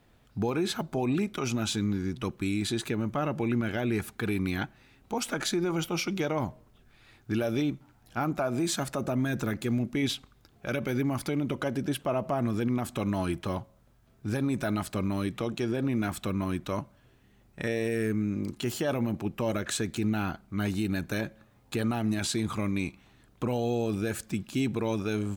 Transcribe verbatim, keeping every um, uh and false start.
μπορείς απολύτως να συνειδητοποιήσεις και με πάρα πολύ μεγάλη ευκρίνεια πώς ταξίδευες τόσο καιρό. Δηλαδή, αν τα δεις αυτά τα μέτρα και μου πεις ρε παιδί μου, αυτό είναι το κάτι της παραπάνω, δεν είναι αυτονόητο, δεν ήταν αυτονόητο και δεν είναι αυτονόητο, ε, και χαίρομαι που τώρα ξεκινά να γίνεται και να μια σύγχρονη προοδευτική, προοδευ,